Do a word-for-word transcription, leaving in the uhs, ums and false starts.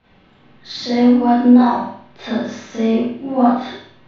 Say what now? Say what?